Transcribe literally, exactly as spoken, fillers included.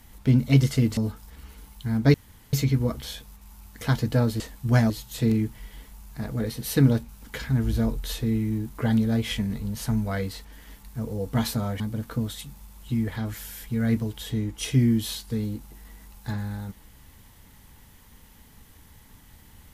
been edited. Uh, basically what Clatter does is well to uh, well it's a similar kind of result to granulation in some ways, uh, or brassage, but of course you have you're able to choose the um,